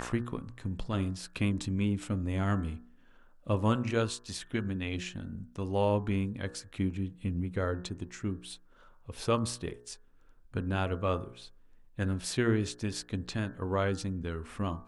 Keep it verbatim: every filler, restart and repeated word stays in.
frequent complaints came to me from the army of unjust discrimination, the law being executed in regard to the troops of some states, but not of others, and of serious discontent arising therefrom.